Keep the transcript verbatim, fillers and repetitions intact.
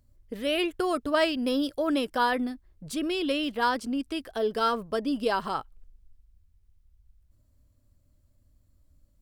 Rail ढो ढुआई नेईं होने कारण जिमीं लेई राजनीतिक अलगाव बधी गेआ हा।